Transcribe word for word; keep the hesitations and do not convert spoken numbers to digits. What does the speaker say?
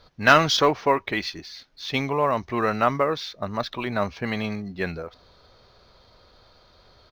Nouns show four cases: singular and plural numbers, and masculine and feminine genders.